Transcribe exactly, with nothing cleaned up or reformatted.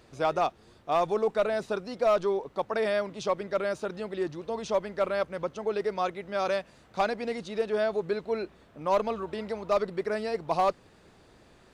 ज़्यादा वो लोग कर रहे हैं। सर्दी का जो कपड़े हैं उनकी शॉपिंग कर रहे हैं, सर्दियों के लिए जूतों की शॉपिंग कर रहे हैं, अपने बच्चों को लेकर मार्केट में आ रहे हैं। खाने पीने की चीज़ें जो हैं वो बिल्कुल नॉर्मल रूटीन के मुताबिक बिक रही हैं। एक बहुत